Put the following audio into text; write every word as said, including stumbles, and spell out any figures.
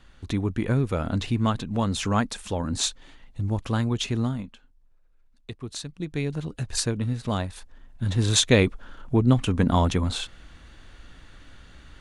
would be over, and he might at once write to Florence in what language he liked. It would simply be a little episode in his life, and his escape would not have been arduous.